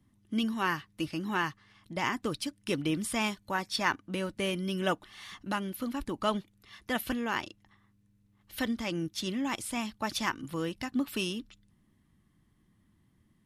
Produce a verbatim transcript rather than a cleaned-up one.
Ninh Hòa, tỉnh Khánh Hòa đã tổ chức kiểm đếm xe qua trạm bê o tê Ninh Lộc bằng phương pháp thủ công, tức là phân loại, phân thành chín loại xe qua trạm với các mức phí.